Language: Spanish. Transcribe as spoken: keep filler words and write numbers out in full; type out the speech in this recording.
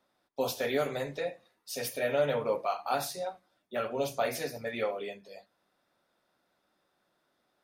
Posteriormente, se estrenó en Europa, Asia y algunos países de Medio Oriente.